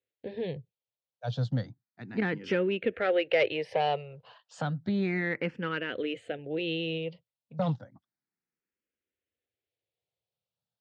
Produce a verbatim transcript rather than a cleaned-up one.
Mm-hmm. That's just me. Yeah, Joey could probably get you some some beer, if not at least some weed. Something.